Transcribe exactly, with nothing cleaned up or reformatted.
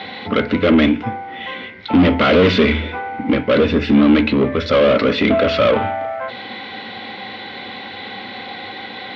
prácticamente. Me parece, me parece, si no me equivoco, estaba recién casado.